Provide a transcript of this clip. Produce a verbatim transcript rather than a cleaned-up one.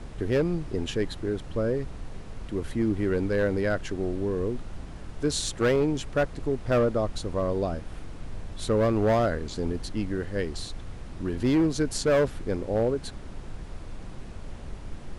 To him, in Shakespeare's play, to a few here and there in the actual world, this strange practical paradox of our life, so unwise in its eager haste, reveals itself in all its